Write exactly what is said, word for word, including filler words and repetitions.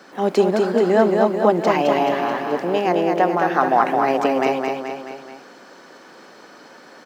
เอาจริงก็คือเรื่องเรื่องกวนใจค่ะไม่งั้นจะมาหาหมอทำไมจริงไหม